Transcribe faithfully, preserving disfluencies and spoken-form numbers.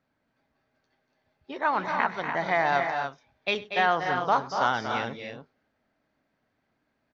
You don't happen to have eight thousand bucks on you?